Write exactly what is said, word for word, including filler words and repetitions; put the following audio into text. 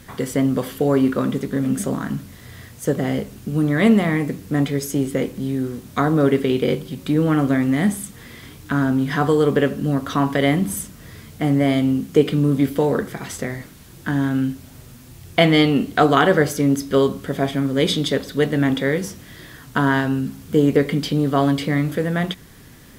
practice in before you go into the grooming salon, so that when you're in there, the mentor sees that you are motivated, you do want to learn this, um, you have a little bit of more confidence, and then they can move you forward faster. Um, and then a lot of our students build professional relationships with the mentors. Um, they either continue volunteering for the mentor.